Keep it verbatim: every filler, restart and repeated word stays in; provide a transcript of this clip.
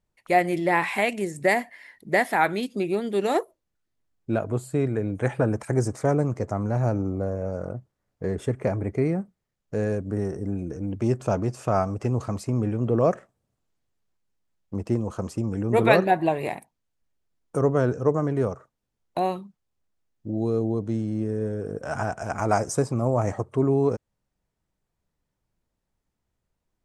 يعني اللي حاجز ده دفع مية مليون دولار؟ لا بصي، ال- الرحله اللي اتحجزت فعلا كانت عاملاها ال- آه، شركه امريكيه. آه، ب- ال- اللي بيدفع بيدفع مئتين وخمسين مليون دولار. مئتين وخمسين مليون ربع دولار. المبلغ يعني. ربع ربع مليار. اه. و- وبي ع- على اساس ان هو هيحطوا له